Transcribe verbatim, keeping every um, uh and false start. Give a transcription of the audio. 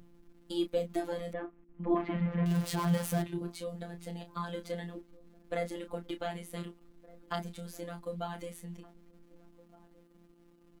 ఈ పెద్ద వరద భోజనంలో చాలా సార్లు వచ్చి ఉండవచ్చనే ఆలోచనను ప్రజలు కొట్టిపారేశారు. అది చూసి నాకు బాధేసింది.